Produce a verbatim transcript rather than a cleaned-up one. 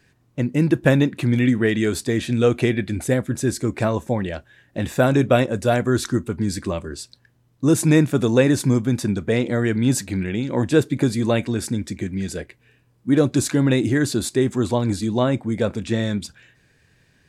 an independent community radio station located in San Francisco, California, and founded by a diverse group of music lovers. Listen in for the latest movements in the Bay Area music community, or just because you like listening to good music. We don't discriminate here, so stay for as long as you like. We got the jams.